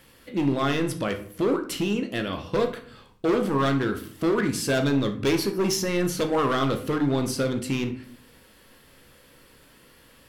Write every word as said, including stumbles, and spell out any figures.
Lions by fourteen and a hook. Over under forty-seven. They're basically saying somewhere around a thirty-one seventeen